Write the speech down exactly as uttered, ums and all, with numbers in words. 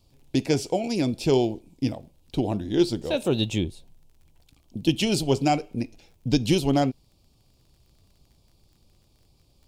because only until, you know, two hundred years ago. Except for the Jews. The Jews was not, the Jews were not